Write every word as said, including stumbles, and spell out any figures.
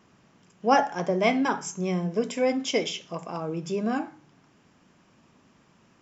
what are the landmarks near Lutheran Church of Our Redeemer